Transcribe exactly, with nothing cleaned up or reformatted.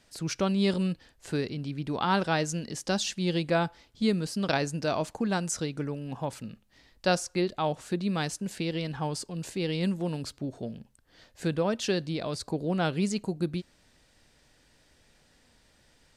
Zu stornieren. Für Individualreisen ist das schwieriger. Hier müssen Reisende auf Kulanzregelungen hoffen. Das gilt auch für die meisten Ferienhaus- und Ferienwohnungsbuchungen. Für Deutsche, die aus Corona-Risikogebieten